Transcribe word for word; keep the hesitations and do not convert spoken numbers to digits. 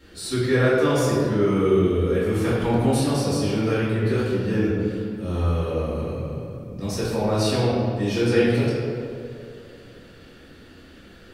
Ce qu'elle attend, c'est qu'elle veut faire prendre conscience à ces jeunes agriculteurs qui viennent euh, dans cette formation, des jeunes agriculteurs